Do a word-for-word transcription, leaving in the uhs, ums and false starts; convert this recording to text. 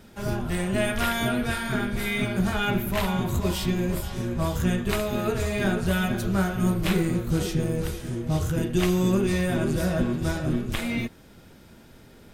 دل قلبم این حرفا خوشه، آخه دوری ازت منو میکشه، آخه دوری ازت منو